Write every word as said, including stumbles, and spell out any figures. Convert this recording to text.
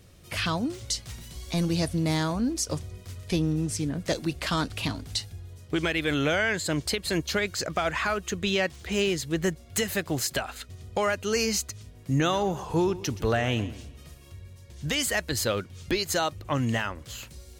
count, and we have nouns or things, you know, that we can't count. We might even learn some tips and tricks about how to be at peace with the difficult stuff, or at least know who to blame. This episode beats up on nouns.